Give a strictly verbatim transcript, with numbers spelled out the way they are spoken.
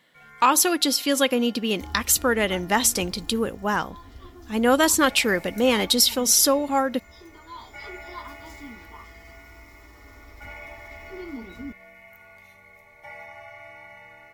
Also, it just feels like I need to be an expert at investing to do it well. I know that's not true, but man, it just feels so hard to...